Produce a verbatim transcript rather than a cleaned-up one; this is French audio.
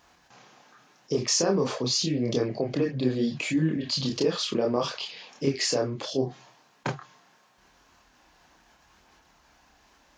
Exam offre aussi une gamme complète de véhicules utilitaires sous la marque Exam Pro.